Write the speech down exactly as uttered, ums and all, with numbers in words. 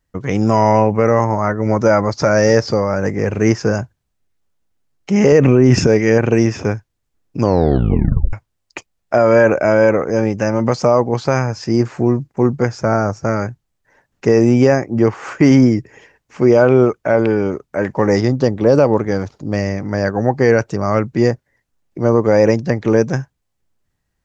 Ok, no, pero joder, ¿cómo te va a pasar eso? Vale, qué risa. Qué risa, qué risa. No. A ver, a ver, a mí también me han pasado cosas así, full, full pesadas, ¿sabes? ¿Qué día yo fui, fui al, al, al colegio en chancleta porque me, me había como que lastimado el pie y me tocaba ir en chancleta?